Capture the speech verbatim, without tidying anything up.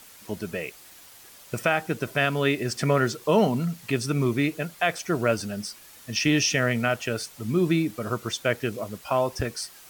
debate. The fact that the family is Timoner's own gives the movie an extra resonance, and she is sharing not just the movie, but her perspective on the politics